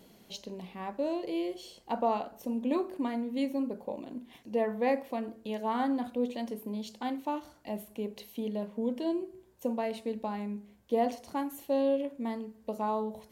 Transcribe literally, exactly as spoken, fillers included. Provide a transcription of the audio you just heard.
Stunden habe ich aber zum Glück mein Visum bekommen. Der Weg von Iran nach Deutschland ist nicht einfach. Es gibt viele Hürden, zum Beispiel beim Geldtransfer. Man braucht